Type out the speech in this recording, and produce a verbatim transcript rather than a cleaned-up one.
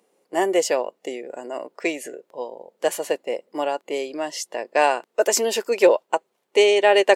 何でしょうっていうあのクイズを出させてもらっていましたが、私の職業当てられた